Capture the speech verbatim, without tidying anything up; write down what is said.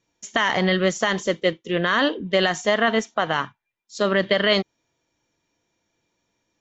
Està en el vessant septentrional de la Serra d'Espadà, sobre terrenys